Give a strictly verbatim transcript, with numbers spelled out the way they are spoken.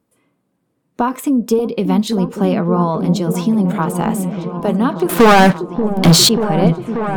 Boxing did eventually play a role in Jill's healing process, but not before, as she put it,